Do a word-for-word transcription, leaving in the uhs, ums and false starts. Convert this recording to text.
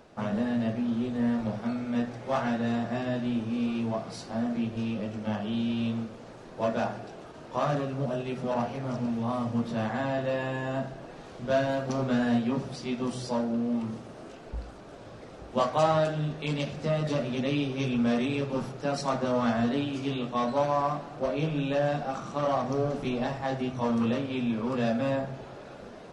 على نبينا محمد وعلى آله وأصحابه أجمعين، وبعد. قال المؤلف رحمه الله تعالى: باب ما يفسد الصوم. وقال: إن احتاج إليه المريض اقتصد وعليه القضاء، وإلا أخره في أحد قولي العلماء،